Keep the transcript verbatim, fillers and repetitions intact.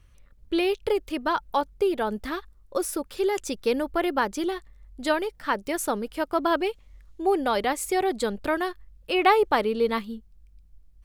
ପ୍ଲେଟ୍‌ରେ ଥିବା ଅତି ରନ୍ଧା ଓ ଶୁଖିଲା ଚିକେନ୍ ଉପରେ ବାଜିଲା, ଜଣେ ଖାଦ୍ୟ ସମୀକ୍ଷକ ଭାବେ, ମୁଁ ନୈରାଶ୍ୟର ଯନ୍ତ୍ରଣା ଏଡ଼ାଇ ପାରିଲି ନାହିଁ।